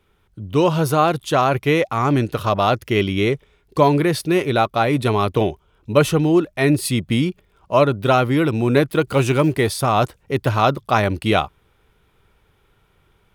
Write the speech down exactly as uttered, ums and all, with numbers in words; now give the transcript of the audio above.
دو ہزار چار کے عام انتخابات کے لیے کانگریس نے علاقائی جماعتوں بشمول این سی پی اور دراوڑ منیترا کژگم کے ساتھ اتحاد قائم کیا۔